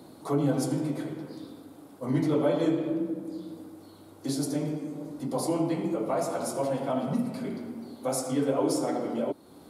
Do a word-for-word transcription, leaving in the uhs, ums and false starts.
Conny hat es mitgekriegt. Und mittlerweile ist es, denke ich, die Person denkt, weiß, hat es wahrscheinlich gar nicht mitgekriegt, was ihre Aussage bei mir aussagt.